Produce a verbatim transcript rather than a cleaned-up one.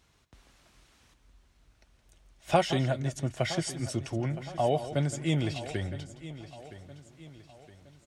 Fasching hat nichts mit Faschisten zu tun, auch wenn es ähnlich klingt.